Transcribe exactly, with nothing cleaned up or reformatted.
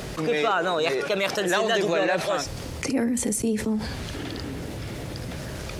Que pas, non, il y a Camerton, c'est là on dévoile la fin. The earth is evil.